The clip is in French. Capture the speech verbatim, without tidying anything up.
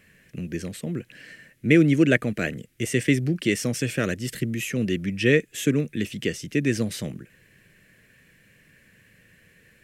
donc des ensembles, mais au niveau de la campagne. Et c'est Facebook qui est censé faire la distribution des budgets selon l'efficacité des ensembles.